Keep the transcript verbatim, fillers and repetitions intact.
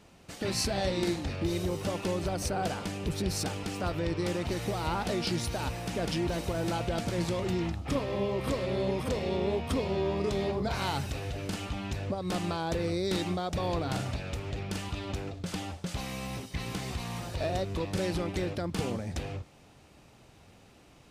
Che sei, dimmi un po' cosa sarà. Tu si sa, sta a vedere che qua e ci sta, che a gira in quella abbia preso il co-co-co-corona. Mamma maremma buona. Ecco, ho preso anche il tampone.